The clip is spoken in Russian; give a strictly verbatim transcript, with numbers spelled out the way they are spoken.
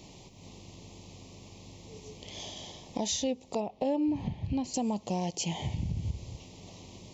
ошибка м на самокате.